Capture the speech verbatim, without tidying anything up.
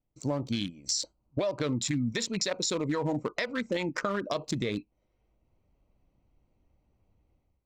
Flunkies. Welcome to this week's episode of your home for everything current, up to date,